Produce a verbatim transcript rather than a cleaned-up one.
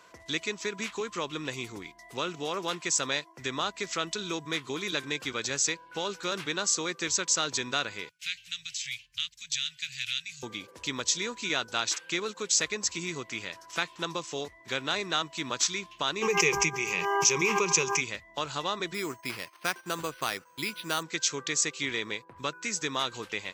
लेकिन फिर भी कोई प्रॉब्लम नहीं हुई। वर्ल्ड वॉर वन के समय दिमाग के फ्रंटल लोब में गोली लगने की वजह से पॉल कर्न बिना सोए तिरसठ साल जिंदा रहे। फैक्ट नंबर थ्री, आपको जानकर हैरानी होगी कि मछलियों की याददाश्त केवल कुछ सेकंड्स की ही होती है। फैक्ट नंबर फोर, गरनाई नाम की मछली पानी में तैरती भी है, जमीन पर चलती है और हवा में भी उड़ती है। फैक्ट नंबर फाइव, लीच नाम के छोटे से कीड़े में बत्तीस दिमाग होते हैं।